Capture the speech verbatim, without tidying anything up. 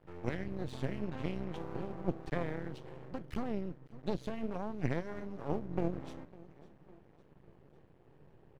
wearing the same jeans filled with tears, but clean, the same long hair and old boots.